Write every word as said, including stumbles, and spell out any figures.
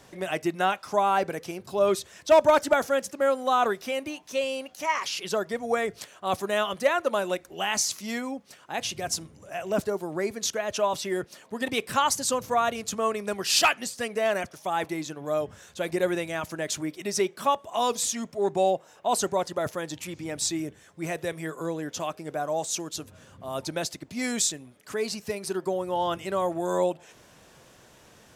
I did not cry, but I came close. It's all brought to you by our friends at the Maryland Lottery. Candy Cane Cash is our giveaway uh, for now. I'm down to my like last few. I actually got some leftover Raven scratch-offs here. We're going to be at Costas on Friday and Timonium, and then we're shutting this thing down after five days in a row so I can get everything out for next week. It is a cup of soup or bowl, also brought to you by our friends at G P M C. And we had them here earlier talking about all sorts of uh, domestic abuse and crazy things that are going on in our world.